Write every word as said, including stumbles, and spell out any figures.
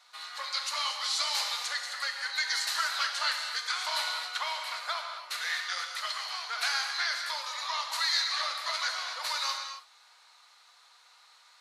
From the twelve is all it takes to make your niggas spin like tripe. It's the phone, call for help, but ain't nothing coming. The half man started a robbery and gun running, and when I'm